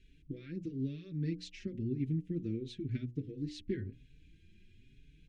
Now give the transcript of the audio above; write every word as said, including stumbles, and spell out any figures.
Why the law makes trouble even for those who have the Holy Spirit.